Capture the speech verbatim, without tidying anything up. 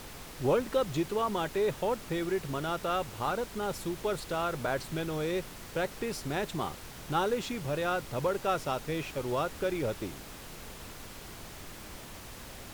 World cup જીતવા માટે hot favourite મનાતા ભારતના સુપરસ્ટાર બેટ્સમેનોએ પ્રેક્ટિસ મેચમાં નાલેશીભર્યા ધબડકા સાથે શરૂઆત કરી હતી.